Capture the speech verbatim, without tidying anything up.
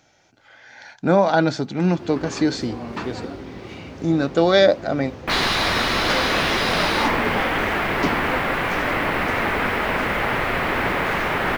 No, a nosotros nos toca sí o sí, sí o sí. Y no te voy a mentir.